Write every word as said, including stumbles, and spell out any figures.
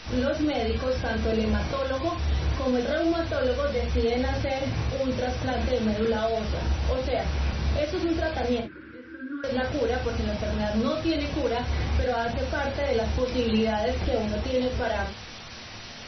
Los médicos, tanto el hematólogo como el reumatólogo, deciden hacer un trasplante de médula ósea. O sea, esto es un tratamiento. Esto no es la cura, porque la enfermedad no tiene cura, pero hace parte de las posibilidades que uno tiene para